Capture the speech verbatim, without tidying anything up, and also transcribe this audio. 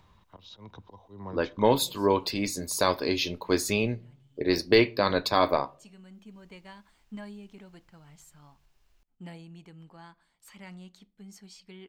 Like most rotis in South Asian cuisine, it is baked on a tava. 너희에게로부터 와서 너희 믿음과 사랑의 기쁜 소식을